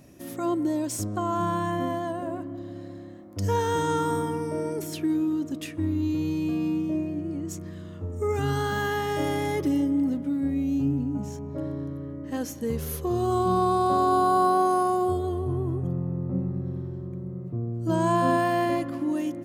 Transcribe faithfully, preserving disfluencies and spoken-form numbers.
From their spire down through the trees, riding the breeze as they fall.